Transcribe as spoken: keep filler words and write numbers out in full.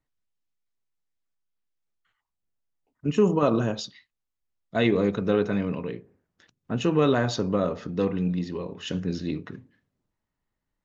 هنشوف بقى اللي هيحصل. ايوه ايوه، كانت دوري تانية من قريب. هنشوف بقى اللي هيحصل بقى في الدوري الانجليزي بقى والشامبيونز ليج وكده.